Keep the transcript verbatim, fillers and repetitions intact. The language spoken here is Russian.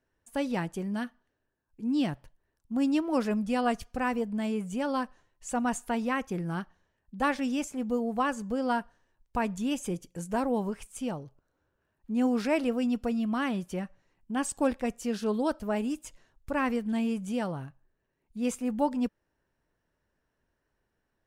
самостоятельно? Нет, мы не можем делать праведное дело самостоятельно, даже если бы у вас было по десять здоровых тел. Неужели вы не понимаете, насколько тяжело творить праведное дело? Если Бог не